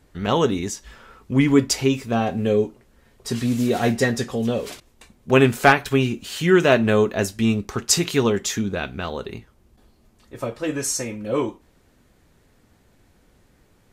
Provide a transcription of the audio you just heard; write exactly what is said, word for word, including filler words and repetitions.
melodies, we would take that note to be the identical note, when in fact we hear that note as being particular to that melody. If I play this same note,